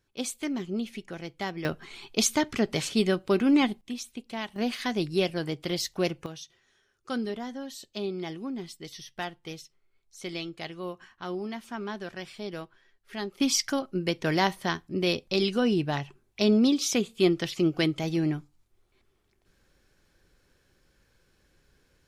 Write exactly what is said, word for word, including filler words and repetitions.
Este magnífico retablo está protegido por una artística reja de hierro de tres cuerpos, con dorados en algunas de sus partes. Se le encargó a un afamado rejero, Francisco Betolaza de Elgoíbar, en mil seiscientos cincuenta y uno.